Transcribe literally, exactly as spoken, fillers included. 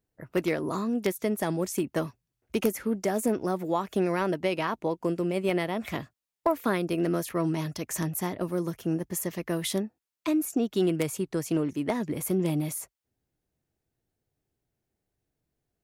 with your long-distance amorcito. Because who doesn't love walking around the Big Apple con tu media naranja? Or finding the most romantic sunset overlooking the Pacific Ocean? And sneaking in besitos inolvidables in Venice.